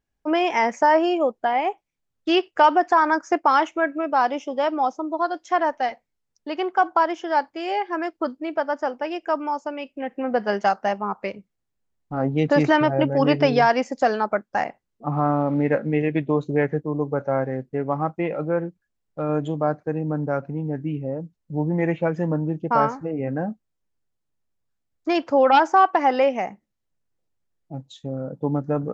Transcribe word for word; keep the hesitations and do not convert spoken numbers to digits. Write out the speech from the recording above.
में ऐसा ही होता है कि कब अचानक से पांच मिनट में बारिश हो जाए, मौसम बहुत अच्छा रहता है, लेकिन कब बारिश हो जाती है हमें खुद नहीं पता चलता कि कब मौसम एक मिनट में बदल जाता है वहां पे। हाँ ये तो चीज इसलिए तो हमें है, अपनी मैंने पूरी भी। तैयारी से चलना पड़ता है। हाँ मेरा मेरे भी दोस्त गए थे तो वो लोग बता रहे थे वहां पे अगर अ, जो बात करें मंदाकिनी नदी है, वो भी मेरे ख्याल से मंदिर के पास हाँ, में ही है ना। नहीं थोड़ा सा पहले है। अच्छा तो मतलब